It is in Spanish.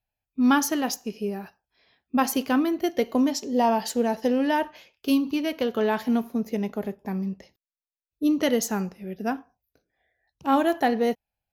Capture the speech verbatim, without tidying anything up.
Más elasticidad. Básicamente te comes la basura celular que impide que el colágeno funcione correctamente. Interesante, ¿verdad? Ahora tal vez